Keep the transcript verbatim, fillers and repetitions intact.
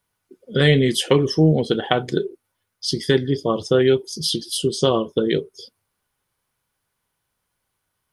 Dayen yettḥulfu telḥa-d seg tallit ɣer tayeḍ, seg tsuta ɣer tayeḍ.